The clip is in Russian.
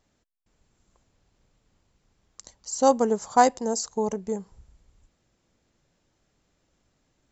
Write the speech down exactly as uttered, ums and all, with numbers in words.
соболев хайп на скорби